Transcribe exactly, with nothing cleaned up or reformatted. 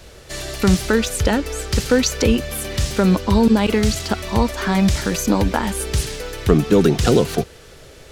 From first steps to first dates, from all-nighters to all-time personal bests. From building pillow fort